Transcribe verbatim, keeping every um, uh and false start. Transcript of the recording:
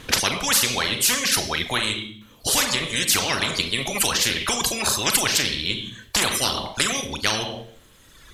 传播行为均属违规，欢迎与九二零影音工作室沟通合作事宜，电话零五幺。